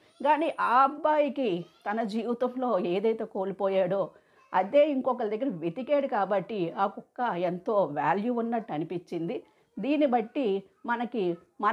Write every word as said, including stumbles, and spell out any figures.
కానీ ఆ అబ్బాయికి తన జీవితంలో ఏదైతే కోల్పోయాడో అదే ఇంకొకరి దగ్గర వెతికాడు కాబట్టి ఆ కుక్క ఎంతో వాల్యూ ఉన్నట్టు అనిపించింది. దీన్ని బట్టి మనకి మన